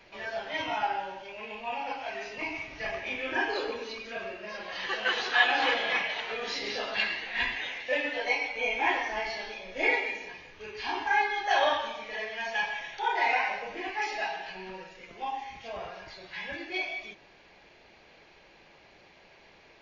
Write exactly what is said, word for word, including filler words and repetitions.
皆さんね、まあ、疑問に思わなかったんですね。じゃあ、遠慮なく老人クラブの皆さんも質問してもらいますよね。よろしいでしょうか。ということで、えー、まず最初に、ベルクスさんの乾杯の歌を聴いていただきました。本来はオペラ歌手が歌うものですけれども、今日は私の頼りで聴いて